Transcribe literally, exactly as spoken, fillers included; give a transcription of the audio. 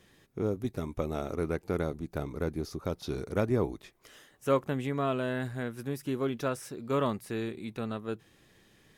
Witam pana redaktora, witam radiosłuchaczy Radia Łódź. Za oknem zima, ale w Zduńskiej Woli czas gorący i to nawet